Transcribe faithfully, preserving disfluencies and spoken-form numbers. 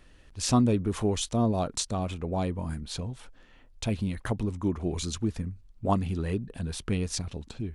The Sunday before, Starlight started away by himself, taking a couple of good horses with him. One he led, and a spare saddle too.